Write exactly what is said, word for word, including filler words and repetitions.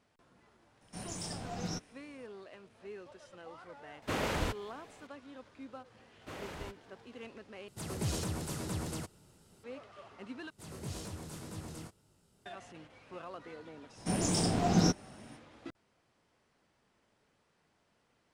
Veel en veel te snel voorbij. De laatste dag hier op Cuba. Ik denk dat iedereen het met mij eens week. En die willen verrassing voor alle deelnemers.